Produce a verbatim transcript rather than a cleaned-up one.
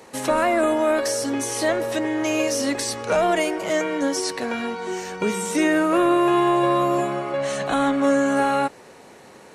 Fireworks and symphonies exploding in the sky. With you, I'm alive.